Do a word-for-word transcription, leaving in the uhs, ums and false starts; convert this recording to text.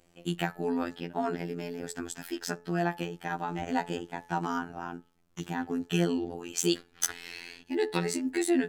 ikä kulloinkin on. Eli meillä ei olisi tämmöistä fiksattua eläkeikää, vaan meidän eläkeikä tavallaan ikään kuin kelluisi. Ja nyt olisin kysynyt